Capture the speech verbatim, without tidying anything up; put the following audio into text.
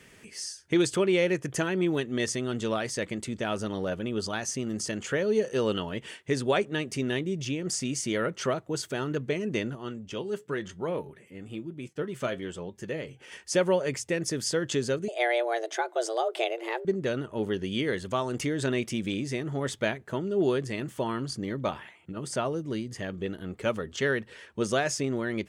He was twenty-eight at the time he went missing on July second, two thousand eleven. He was last seen in Centralia, Illinois. His white nineteen ninety G M C Sierra truck was found abandoned on Joliffe Bridge Road, and he would be thirty-five years old today. Several extensive searches of the area where the truck was located have been done over the years. Volunteers on A T Vs and horseback combed the woods and farms nearby. No solid leads have been uncovered. Jared was last seen wearing a